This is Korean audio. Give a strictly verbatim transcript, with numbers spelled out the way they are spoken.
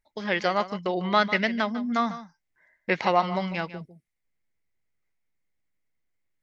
먹고 살잖아. 그럼 너 엄마한테 맨날 혼나. 왜 밥 안 먹냐고.